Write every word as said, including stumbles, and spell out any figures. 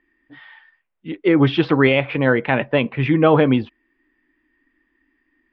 it was just a reactionary kind of thing because you know him. He's